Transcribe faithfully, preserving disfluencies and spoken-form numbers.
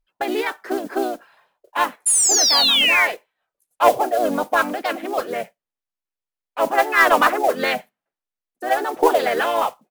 ไปเรียกคือคืออ่ะผู้จัดการมาไม่ได้เอาคนอื่นมาฟังด้วยกันให้หมดเลยเอาพนักงานออกมาให้หมดเลยจะได้ไม่ต้องพูดหลายๆรอบ